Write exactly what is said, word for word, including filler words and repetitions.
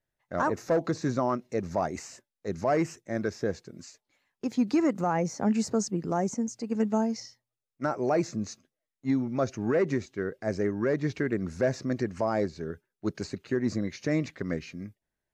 Uh, it focuses on advice, advice and assistance. If you give advice, aren't you supposed to be licensed to give advice? Not licensed. You must register as a registered investment advisor with the Securities and Exchange Commission